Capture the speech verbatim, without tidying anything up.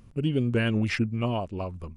But even then we should not love them.